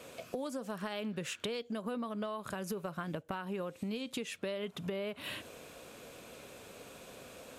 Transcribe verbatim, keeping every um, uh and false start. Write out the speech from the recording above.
Unser Verein besteht noch immer noch, also wir haben der Periode nicht gespielt bei